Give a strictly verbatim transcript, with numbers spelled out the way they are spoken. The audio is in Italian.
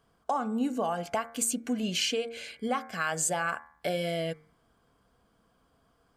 ogni volta che si pulisce la casa eh,